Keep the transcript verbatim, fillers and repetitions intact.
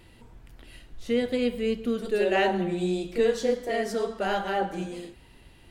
J'ai rêvé toute la nuit que j'étais au paradis.